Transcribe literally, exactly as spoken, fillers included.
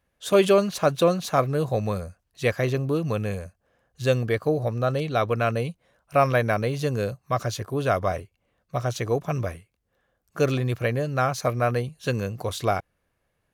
सयजन सातजन सारनो हमो जेखाइजोंबो मोनो जों बेखौ हमनानै लाबोनानै रानलायनानै जोङो माखासेखौ जाबाय माखासेखौ फानबाय। गोरलैनिफ्रायनो ना सारनानै जोङो गस्ला